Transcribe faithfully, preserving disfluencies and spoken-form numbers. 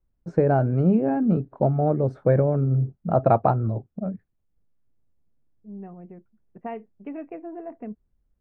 Será Negan y cómo los fueron atrapando. No, yo, o sea, yo creo que esas de las temporadas